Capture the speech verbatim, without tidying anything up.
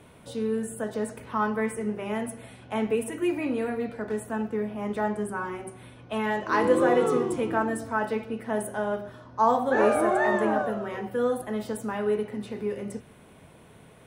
shoes such as Converse and Vans and basically renew and repurpose them through hand-drawn designs. And I decided to take on this project because of all of the waste that's ending up in landfills, and it's just my way to contribute into